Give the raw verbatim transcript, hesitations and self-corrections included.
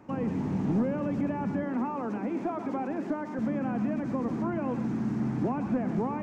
Really get out there and holler. Now, he talked about his tractor being identical to Frill's. Watch that right.